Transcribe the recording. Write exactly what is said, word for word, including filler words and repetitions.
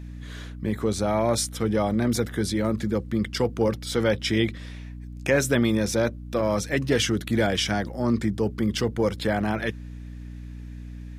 Méghozzá azt, hogy a Nemzetközi Antidoping Csoport Szövetség kezdeményezett az Egyesült Királyság antidoping csoportjánál egy